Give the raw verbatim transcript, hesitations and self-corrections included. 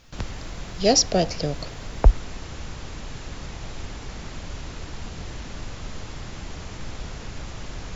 я спать лег